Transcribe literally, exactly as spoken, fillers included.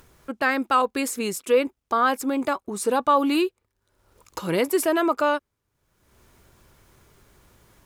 Time पावपी Swiss train पांच मिनटां उसरां पावली? खरेंच दिसना म्हाका.